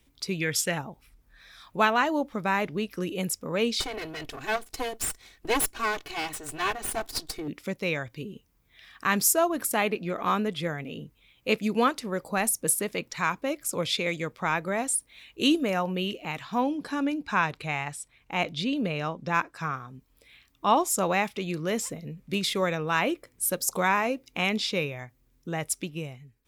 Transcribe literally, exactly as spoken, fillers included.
to yourself. While I will provide weekly inspiration and mental health tips, this podcast is not a substitute for therapy. I'm so excited you're on the journey. If you want to request specific topics or share your progress, email me at homecomingpodcast at gmail dot com. Also, after you listen, be sure to like, subscribe, and share. Let's begin.